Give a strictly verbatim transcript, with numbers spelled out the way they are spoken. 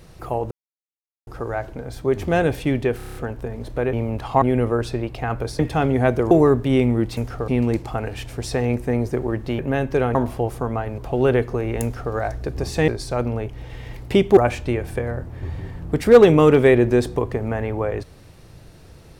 called correctness, which meant a few different things, but it aimed harm university campus. At the same time, you had the were being routinely punished for saying things that were deep. It meant that harmful for my politically incorrect. At the same time, suddenly, people rushed the affair, which really motivated this book in many ways.